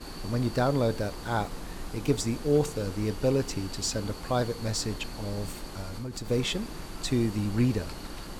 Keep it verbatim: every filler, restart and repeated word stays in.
And when you download that app, it gives the author the ability to send a private message of uh, motivation to the reader.